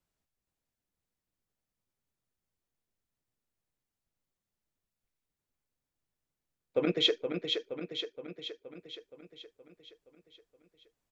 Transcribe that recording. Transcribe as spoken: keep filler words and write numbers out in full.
طب انت ش... طب انت ش... طب انت ش... طب انت ش... طب انت ش... طب انت ش... طب انت ش... طب انت ش... طب انت ش...